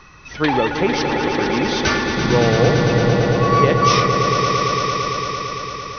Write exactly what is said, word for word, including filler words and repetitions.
Three rotations, please. Roll, pitch.